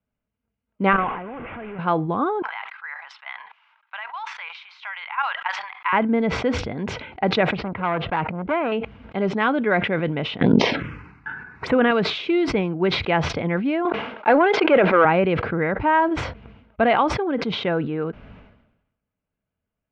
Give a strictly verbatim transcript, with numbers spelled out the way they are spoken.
Now, I won't tell you how long that career has been, but I will say she started out as an admin assistant at Jefferson College back in the day and is now the director of admissions. So when I was choosing which guest to interview, I wanted to get a variety of career paths, but I also wanted to show you